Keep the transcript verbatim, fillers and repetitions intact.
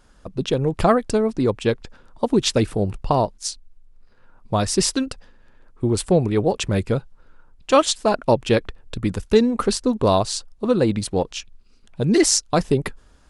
but the general character of the object of which they formed parts. My assistant, who was formerly a watchmaker, judged that object to be the thin crystal glass of a lady's watch, and this, I think,